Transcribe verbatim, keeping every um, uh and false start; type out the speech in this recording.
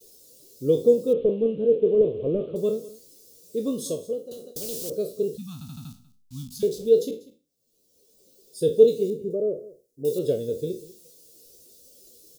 लोकंक संबंध केवल भल खबर एवं सफलता कहानी प्रकाश करुवा वेबसाइट्स भी अच्छी सेपरी कहीं थिबार मो तो जानी नथिली।